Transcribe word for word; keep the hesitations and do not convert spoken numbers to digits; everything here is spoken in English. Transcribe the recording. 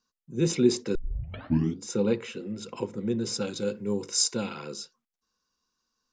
This list does not include selections of the Minnesota North Stars.